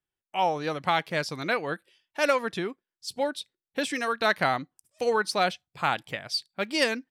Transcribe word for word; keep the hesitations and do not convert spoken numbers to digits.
all the other podcasts on the network, head over to sportshistorynetwork.com forward slash podcasts. Again,